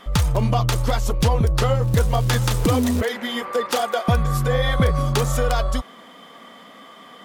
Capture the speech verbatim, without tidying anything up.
I'm about to crash up on the curb, cause my bitches love me. Baby, if they try to understand me, what should I do?